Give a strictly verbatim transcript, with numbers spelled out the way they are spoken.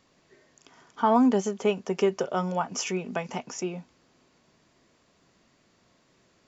how long does it take to get to Eng Watt Street by taxi